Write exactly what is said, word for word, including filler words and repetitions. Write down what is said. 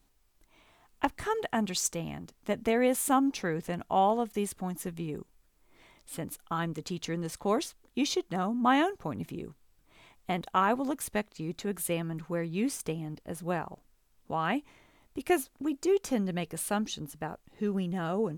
I've come to understand that there is some truth in all of these points of view. Since I'm the teacher in this course, you should know my own point of view. And I will expect you to examine where you stand as well. Why? Because we do tend to make assumptions about who we know and